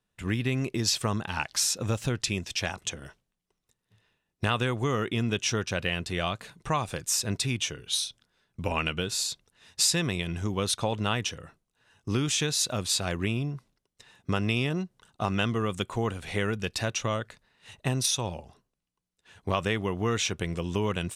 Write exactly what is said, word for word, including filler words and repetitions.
Reading is from Acts, the thirteenth chapter. Now there were in the church at Antioch prophets and teachers, Barnabas, Simeon, who was called Niger, Lucius of Cyrene, Manaen, a member of the court of Herod the Tetrarch, and Saul. While they were worshiping the Lord and